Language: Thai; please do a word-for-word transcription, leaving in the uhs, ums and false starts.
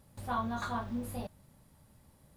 ซ้อมละครเพิ่งเสร็จ